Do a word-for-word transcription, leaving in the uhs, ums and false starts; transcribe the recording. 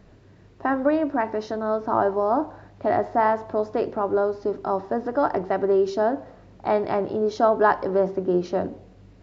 primary practitioners however can assess prostate problems with a physical examination and an initial blood investigation